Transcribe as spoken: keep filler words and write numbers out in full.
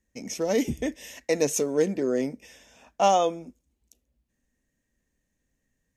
things, right? And the surrendering. Um,